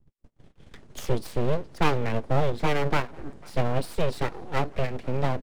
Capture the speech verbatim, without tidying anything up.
此词在美国与加拿大仅为细小而扁平的